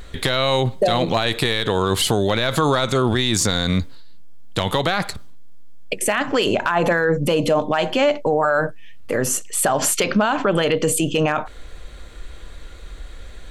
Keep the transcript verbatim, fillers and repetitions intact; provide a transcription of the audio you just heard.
go, don't, don't like it, or for whatever other reason, don't go back. Exactly. Either they don't like it, or there's self-stigma related to seeking out